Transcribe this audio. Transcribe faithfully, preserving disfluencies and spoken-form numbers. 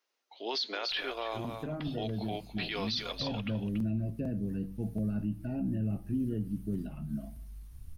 Großmärtyrer Prokopios ermordet. Ebbe una notevole popolarità nell'aprile di quell'anno.